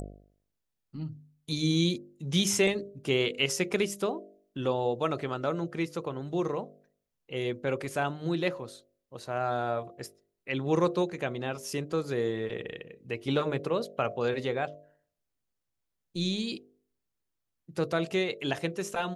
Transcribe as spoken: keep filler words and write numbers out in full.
Mm. Y dicen que ese Cristo, lo, bueno, que mandaron un Cristo con un burro, eh, pero que estaba muy lejos. O sea, es- el burro tuvo que caminar cientos de, de kilómetros para poder llegar. Y total que la gente estaba